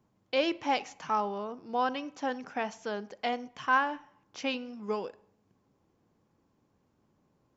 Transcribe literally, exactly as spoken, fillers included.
Apex Tower Mornington Crescent and Tah Ching Road